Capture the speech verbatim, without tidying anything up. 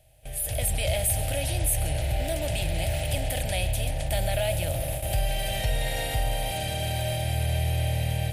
З ес бі ес українською на мобільних, в інтернеті та на радіо.